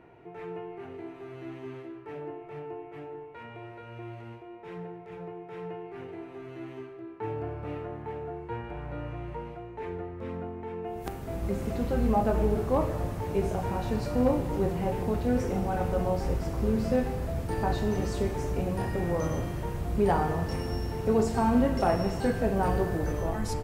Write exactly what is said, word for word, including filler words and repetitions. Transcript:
Istituto di Moda Burgo is a fashion school with headquarters in one of the most exclusive fashion districts in the world, Milano. It was founded by Mister Fernando Burgo.